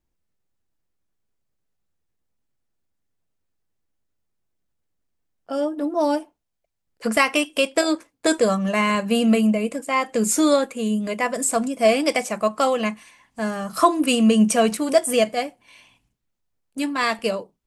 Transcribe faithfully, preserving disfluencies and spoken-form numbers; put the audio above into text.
Ừ, đúng rồi. Thực ra cái cái tư tư tưởng là vì mình đấy, thực ra từ xưa thì người ta vẫn sống như thế, người ta chả có câu là ờ, không vì mình trời chu đất diệt đấy. Nhưng mà kiểu